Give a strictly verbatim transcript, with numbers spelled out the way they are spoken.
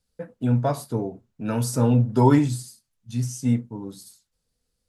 e um pastor. Não são dois discípulos.